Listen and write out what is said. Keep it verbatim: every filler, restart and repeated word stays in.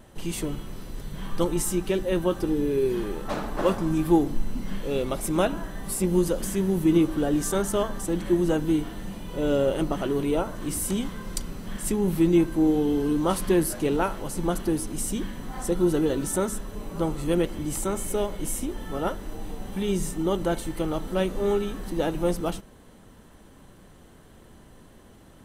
qui chôment. Donc ici, quel est votre, euh, votre niveau euh, maximal? Si vous, si vous venez pour la licence, c'est-à-dire que vous avez euh, un baccalauréat ici. Si vous venez pour le master qui est là, aussi master ici, c'est que vous avez la licence. Donc je vais mettre licence ici, voilà. Please note that you can apply only to the advanced bachelor.